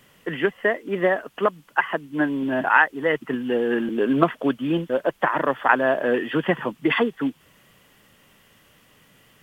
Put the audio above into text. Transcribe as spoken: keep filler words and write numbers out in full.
الجثة إذا طلب أحد من عائلات المفقودين التعرف على جثثهم بحيث